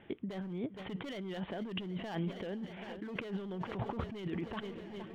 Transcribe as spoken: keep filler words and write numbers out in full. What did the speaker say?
dernier, c'était l'anniversaire de Jennifer Aniston, l'occasion donc pour Courtney de lui parler.